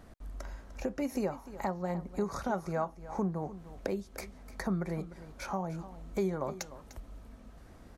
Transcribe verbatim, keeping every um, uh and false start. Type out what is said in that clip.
Rybuddio Elen uwchraddio hwnnw beic Cymru rhoi aelod.